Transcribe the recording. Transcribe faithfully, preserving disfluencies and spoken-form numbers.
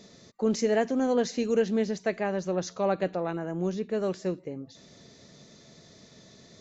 Considerat una de les figures més destacades de l'Escola Catalana de Música del seu temps.